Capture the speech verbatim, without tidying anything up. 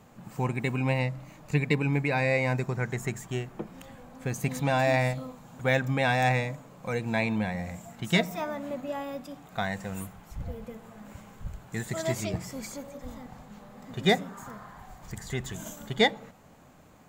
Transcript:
Four की table में है, थ्री की टेबल में भी आया है, यहाँ देखो थर्टी सिक्स के, फिर सिक्स में आया है, ट्वेल्व में आया है और एक नाइन में आया है, ठीक है। सेवन में भी आया जी। कहाँ है सेवन में? ये तो सिक्सटी थ्री है, ठीक है, सिक्सटी थ्री, ठीक है।